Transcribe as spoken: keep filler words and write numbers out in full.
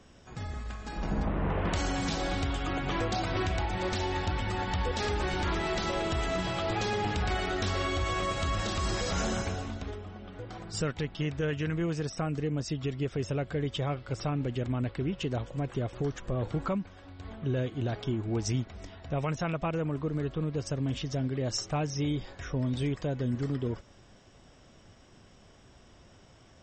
سرټکی د جنوبي وزیرستان درې مسیح جرګې فیصله کړې چې هغه کسان به جرمانه کوي چې د حکومت یا فوج په حکم له علاقې وځي. د افغانستان لپاره د ملګرو ملتونو د سرمنشي ځانګړي استازي ښوونځیو ته د نجونو د